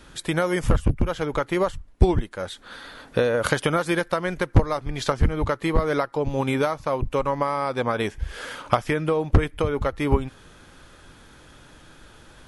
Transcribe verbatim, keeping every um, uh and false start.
destinado a infraestructuras educativas públicas, eh, gestionadas directamente por la Administración Educativa de la Comunidad Autónoma de Madrid, haciendo un proyecto educativo